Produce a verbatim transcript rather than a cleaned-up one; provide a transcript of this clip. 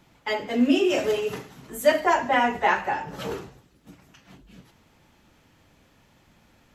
and immediately zip that bag back up.